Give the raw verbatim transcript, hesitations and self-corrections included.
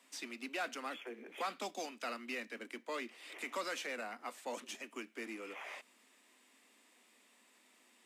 Di Biagio, ma sì, sì. Quanto conta l'ambiente? Perché poi che cosa c'era a Foggia in quel periodo?